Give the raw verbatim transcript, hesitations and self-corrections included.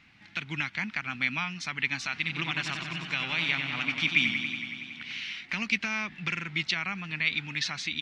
tergunakan karena memang sampai dengan saat ini belum ada satupun pegawai yang mengalami kipi. Kalau kita berbicara mengenai imunisasi